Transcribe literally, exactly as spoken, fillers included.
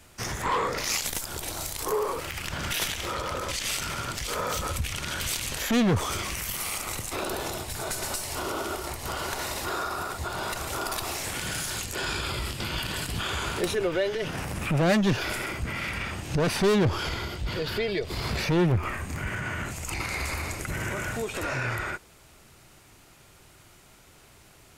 Filho, esse não vende? Vende. É filho. É filho? Filho. Quanto custa, mano?